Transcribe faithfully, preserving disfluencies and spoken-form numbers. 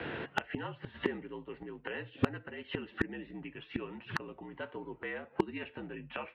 A finals de setembre del dos mil tres van aparèixer les primeres indicacions que la Comunitat Europea podria estandarditzar els